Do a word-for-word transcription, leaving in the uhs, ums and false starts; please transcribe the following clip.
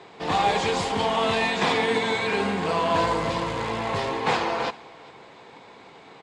I just wanted you to know